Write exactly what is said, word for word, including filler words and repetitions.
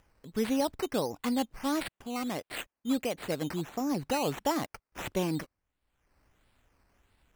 With the optical and the price plummets. You get seventy-five dollars back. Spend